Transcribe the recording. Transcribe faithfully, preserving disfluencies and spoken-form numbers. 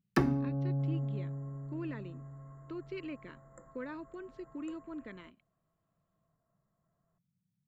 ᱟᱪᱪᱷᱟ ᱴᱷᱤᱠ ᱜᱮᱭᱟ ᱠᱩᱞ ᱟᱹᱞᱤᱧ᱾ ᱛᱚ ᱪᱮᱫ ᱞᱮᱠᱟ ᱠᱚᱲᱟ ᱦᱚᱯᱚᱱ ᱥᱮ ᱠᱩᱲᱤ ᱦᱚᱯᱚᱱ ᱠᱟᱱᱟᱭ?